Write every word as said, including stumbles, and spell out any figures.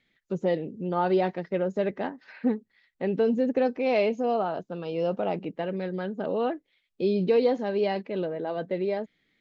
pues el, no había cajero cerca. Entonces creo que eso hasta me ayudó para quitarme el mal sabor y yo ya sabía que lo de la batería